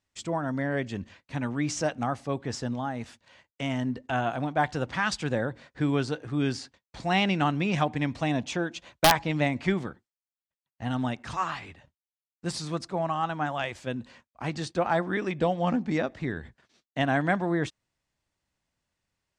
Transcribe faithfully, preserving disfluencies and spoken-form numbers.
restoring our marriage and kind of resetting our focus in life. And uh, I went back to the pastor there who was who was planning on me helping him plant a church back in Vancouver. And I'm like, Clyde, this is what's going on in my life, and I just don't, I really don't want to be up here. And I remember we were